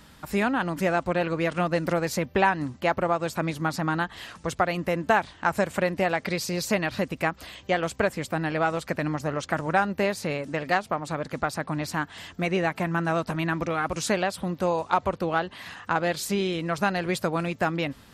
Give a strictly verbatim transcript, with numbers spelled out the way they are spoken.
anunciada por el Gobierno dentro de ese plan que ha aprobado esta misma semana, pues para intentar hacer frente a la crisis energética y a los precios tan elevados que tenemos de los carburantes, eh, del gas. Vamos a ver qué pasa con esa medida que han mandado también a Bruselas junto a Portugal, a ver si nos dan el visto bueno y también